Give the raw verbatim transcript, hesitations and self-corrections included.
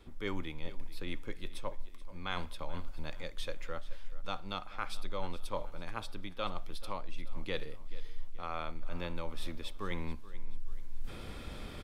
building it, so you put your top mount on and et cetera. That nut has to go on the top, and it has to be done up as tight as you can get it. Um, and then obviously the spring